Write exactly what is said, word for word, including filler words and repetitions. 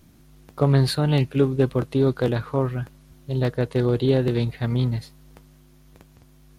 Comenzó en el Club Deportivo Calahorra, en la categoría de benjamines.